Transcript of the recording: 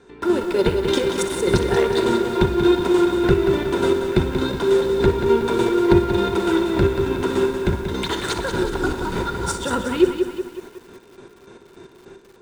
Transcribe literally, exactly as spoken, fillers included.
Strawberry.